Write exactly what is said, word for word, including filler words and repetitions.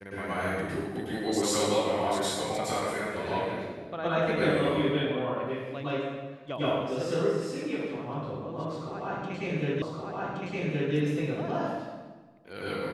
in my head. People, people would still love him, obviously, the hometown fans would love him. But I think they love you a bit more if, like, yo, the, the city of Toronto loves Kawhi. You can't even loves Kawhi. You can't even do this thing on the left. Yeah.